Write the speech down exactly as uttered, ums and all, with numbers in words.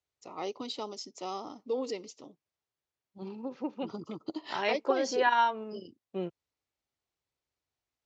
진짜 아이콘 시험은 진짜 너무 재밌어. 아이콘 아이콘 시 시험 음. 음.